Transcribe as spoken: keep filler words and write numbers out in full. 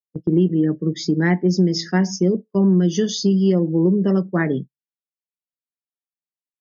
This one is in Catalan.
L'equilibri aproximat és més fàcil com major sigui el volum de l'aquari.